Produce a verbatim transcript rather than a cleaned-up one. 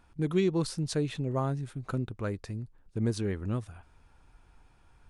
an agreeable sensation arising from contemplating the misery of another.